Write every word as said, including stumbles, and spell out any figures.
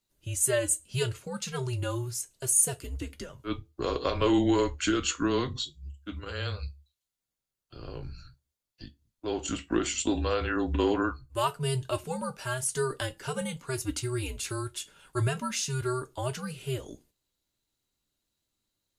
He says he unfortunately knows a second victim. It, uh, I know uh, Chad Scruggs, good man. Um, he lost his precious little nine-year-old daughter. Bachman, a former pastor at Covenant Presbyterian Church, remembers shooter Audrey Hale.